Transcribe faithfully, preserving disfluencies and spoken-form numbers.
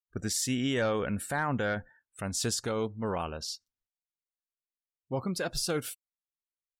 with the C E O and founder, Francisco Morales. Welcome to episode